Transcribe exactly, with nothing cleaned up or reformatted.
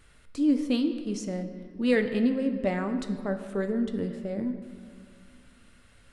"Do you think," he said, "we are in any way bound to inquire further into the affair?"